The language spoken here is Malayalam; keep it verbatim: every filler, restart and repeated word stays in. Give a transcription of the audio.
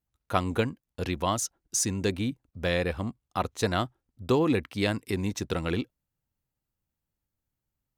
കങ്കൺ, റിവാസ്, സിന്ദഗി, ബേരഹം, അർച്ചന, ദോ ലഡ്കിയാൻ എന്നീ ചിത്രങ്ങളിൽ